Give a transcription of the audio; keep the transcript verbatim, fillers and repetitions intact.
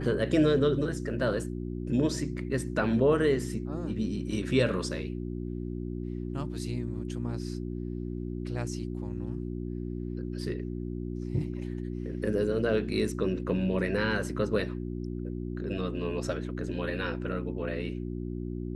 O sea, aquí no, no, no es cantado, es música, es tambores y, Ah, y- y fierros ahí. no, pues sí, mucho más clásico, ¿no? Sí. Entonces, onda aquí es con, con morenadas y cosas, bueno, no, no, no sabes lo que es morenada, pero algo por ahí.